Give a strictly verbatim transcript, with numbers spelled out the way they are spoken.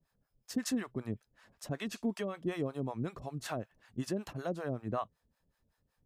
칠칠육구 님, 자기 직구 껴안기에 여념없는 검찰, 이젠 달라져야 합니다.